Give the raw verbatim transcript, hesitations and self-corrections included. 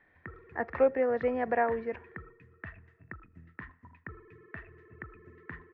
открой приложение браузер